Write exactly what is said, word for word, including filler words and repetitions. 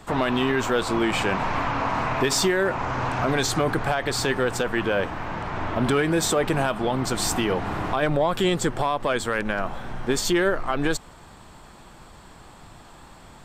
For my New Year's resolution. This year, I'm gonna smoke a pack of cigarettes every day. I'm doing this so I can have lungs of steel. I am walking into Popeyes right now. This year, I'm just